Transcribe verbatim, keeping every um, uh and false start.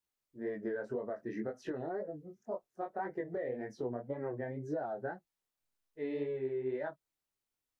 de, della sua partecipazione, eh, fatta anche bene, insomma, ben organizzata, e ha